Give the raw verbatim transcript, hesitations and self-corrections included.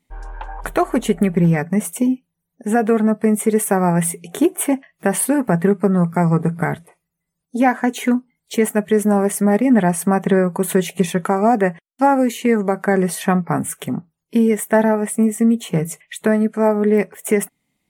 «Кто хочет неприятностей?» – задорно поинтересовалась Китти, тасуя потрепанную колоду карт. «Я хочу», – честно призналась Марина, рассматривая кусочки шоколада, плавающие в бокале с шампанским, и старалась не замечать, что они плавали в тесном